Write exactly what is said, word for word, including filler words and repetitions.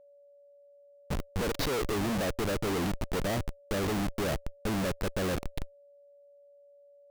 Bertso egin baterako geldituko da, gaur egitea, hainbat katalan.